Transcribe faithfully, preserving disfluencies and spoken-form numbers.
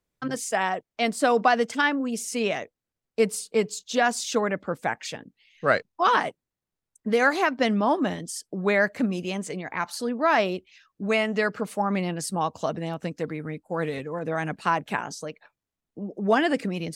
on the set. And so by the time we see it, it's it's just short of perfection. Right. But there have been moments where comedians, and you're absolutely right, when they're performing in a small club and they don't think they're being recorded, or they're on a podcast. Like one of the comedians